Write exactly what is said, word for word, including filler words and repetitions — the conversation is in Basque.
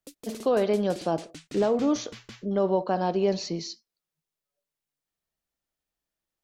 Ezko ereinotz bat, Laurus novocanariensis.